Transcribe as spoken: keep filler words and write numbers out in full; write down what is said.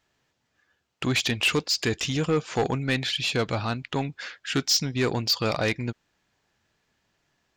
Durch den Schutz der Tiere vor unmenschlicher Behandlung schützen wir unsere eigene